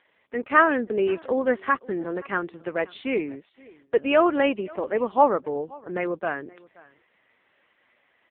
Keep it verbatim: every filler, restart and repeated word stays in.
and Karen believed all this happened on account of the red shoes, but the old lady thought they were horrible and they were burnt.